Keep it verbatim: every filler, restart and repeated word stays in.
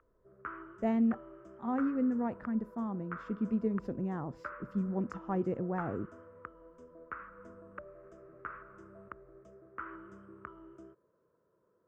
then are you in the right kind of farming? Should you be doing something else if you want to hide it away?